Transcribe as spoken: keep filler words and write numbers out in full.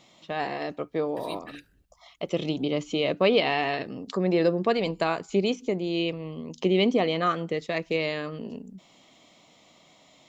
ceh è proprio Terribile. è terribile, sì. E poi è, mhmm, come dire, dopo un po' diventa si rischia di mhmm, che diventi alienante, cioè che, mhmm